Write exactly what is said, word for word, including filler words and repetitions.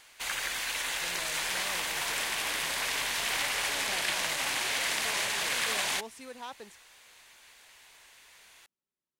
We'll see what happens.